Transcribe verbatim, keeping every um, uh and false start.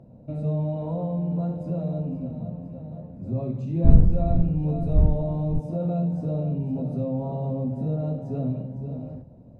زاكية متواصلة متواصلة